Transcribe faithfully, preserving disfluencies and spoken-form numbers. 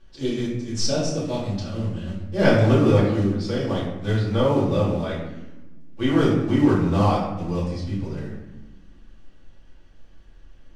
It, it it sets the fucking tone, man. Yeah, and literally, like you were saying, like there's no level. Like we were we were not the wealthiest people there.